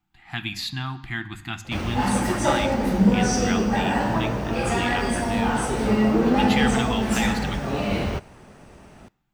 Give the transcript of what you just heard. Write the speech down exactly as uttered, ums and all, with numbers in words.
Heavy snow paired with gusty winds overnight and throughout the morning and early afternoon. The chairman of Ohio's Democratic